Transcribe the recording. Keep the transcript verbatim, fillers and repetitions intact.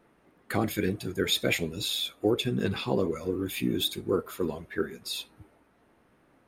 Confident of their specialness, Orton and Halliwell refused to work for long periods.